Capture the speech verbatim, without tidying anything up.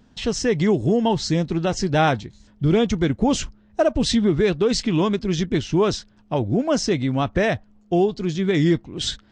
seguiu rumo ao centro da cidade. Durante o percurso, era possível ver dois quilômetros de pessoas, algumas seguiam a pé, outros de veículos.